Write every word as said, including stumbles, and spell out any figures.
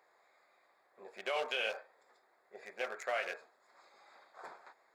And if you don't, uh, if you've never tried it,